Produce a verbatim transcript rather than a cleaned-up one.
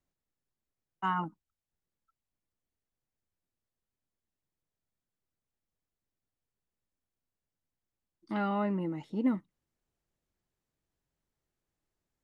Ah, ay, me imagino.